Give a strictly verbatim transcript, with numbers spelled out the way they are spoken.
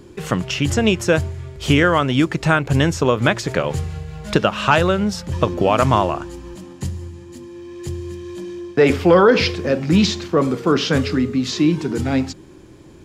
from Chichen Itza, here on the Yucatan Peninsula of Mexico, to the highlands of Guatemala. They flourished at least from the first century B C to the ninth